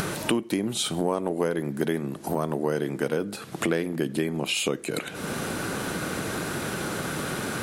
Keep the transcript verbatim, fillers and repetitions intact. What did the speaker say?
Two teams, one wearing green, one wearing red, playing a game of soccer.